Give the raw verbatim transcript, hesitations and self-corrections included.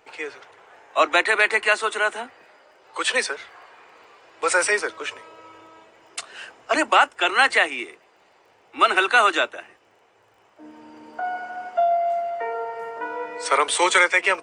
Sir. और बैठे बैठे क्या सोच रहा था? कुछ नहीं सर, बस ऐसे ही सर, कुछ नहीं। अरे बात करना चाहिए, मन हल्का हो जाता है। सर हम सोच रहे थे कि हम